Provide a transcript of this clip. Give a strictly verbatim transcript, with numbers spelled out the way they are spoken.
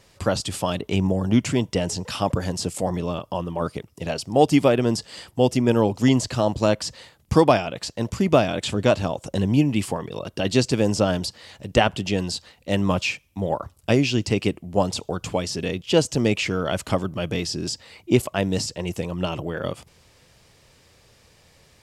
pressed to find a more nutrient-dense and comprehensive formula on the market. It has multivitamins, multi-mineral greens complex, probiotics and prebiotics for gut health, an immunity formula, digestive enzymes, adaptogens, and much more. I usually take it once or twice a day just to make sure I've covered my bases if I missed anything I'm not aware of.